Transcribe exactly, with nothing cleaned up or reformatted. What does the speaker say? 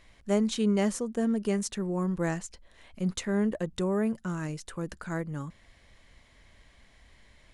Then she nestled them against her warm breast and turned adoring eyes toward the cardinal.